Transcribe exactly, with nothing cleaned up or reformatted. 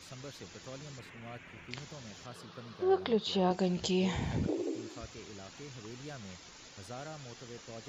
दिसंबर से पेट्रोलियम मसनूआत की कीमतों में खासी कमी का के इलाके हवेलिया में हज़ारा मोटरवे